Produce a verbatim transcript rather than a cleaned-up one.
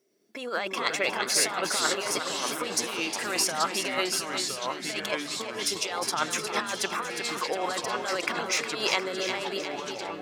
People like Patrick, I'm sorry, if we do Carissa, he goes, they get to jail time, it's hard to prove all they've done in the country, and then they maybe